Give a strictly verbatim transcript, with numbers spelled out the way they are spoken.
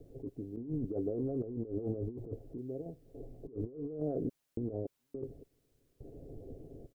Επιμένει για μένα να είμαι εδώ μαζί σας σήμερα και βέβαια να